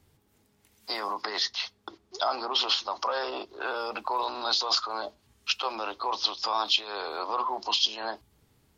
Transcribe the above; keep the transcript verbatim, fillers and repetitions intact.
европейски. Ангел Русев ще направи рекорда на изтласкване, що ме рекорд за това, че е върхово постижение.